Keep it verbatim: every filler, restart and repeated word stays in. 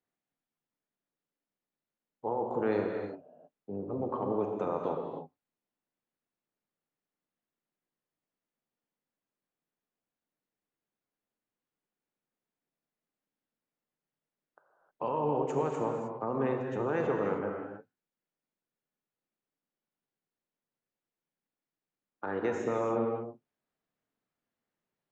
어, 그래. 음, 한번 가보고 싶다, 나도. 어, 좋아, 좋아. 다음에 전화해줘, 그러면. 알겠어.